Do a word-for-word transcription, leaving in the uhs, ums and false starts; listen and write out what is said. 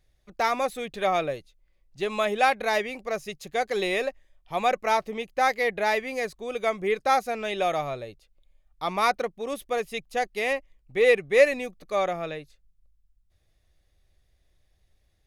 आब तामस उठि रहल अछि जे महिला ड्राइविंग प्रशिक्षकक लेल हमर प्राथमिकताकेँ ड्राइविंग स्कूल गम्भीरतासँ नहि लऽ रहल अछि आ मात्र पुरुष प्रशिक्षककेँ बेर बेर नियुक्त कऽ रहल अछि।